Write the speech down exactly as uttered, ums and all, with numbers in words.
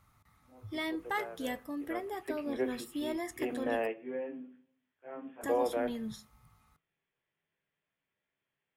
La eparquía comprende a todos los fieles católicos de Estados Unidos.